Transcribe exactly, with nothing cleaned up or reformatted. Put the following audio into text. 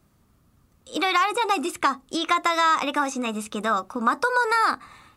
いろいろあるじゃないですか。言い方があれかもしれないですけど、こうまともな